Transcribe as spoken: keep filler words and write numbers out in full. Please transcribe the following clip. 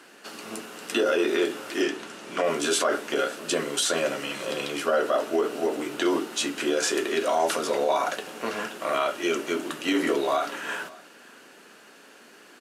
Yeah, it, it, it normally, just like uh, Jimmy was saying, I mean, and he's right about what, what we do with G P S, it, it offers a lot. Mm-hmm. uh, it, it will give you a lot.